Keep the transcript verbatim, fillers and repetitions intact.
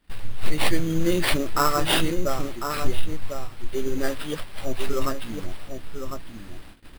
Les cheminées sont arrachées par, arrachées par, et le navire prend feu rapidement, prend feu rapidement.